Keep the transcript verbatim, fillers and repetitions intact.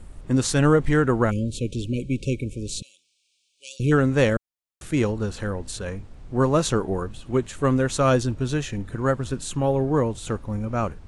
In the center appeared a round, such as might be taken for the sun, while here and there, field, as heralds say, were lesser orbs, which from their size and position could represent smaller worlds circling about it.